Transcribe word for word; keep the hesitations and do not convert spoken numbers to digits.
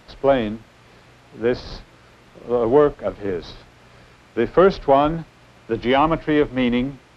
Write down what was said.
explain this uh, work of his. The first one, The Geometry of Meaning,